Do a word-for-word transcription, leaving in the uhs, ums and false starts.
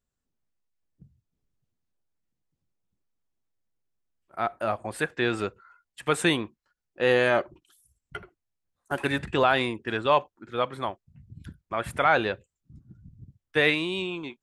Ah, ah, com certeza. Tipo assim, é, acredito que lá em Teresópolis, Teresópolis não, na Austrália, tem.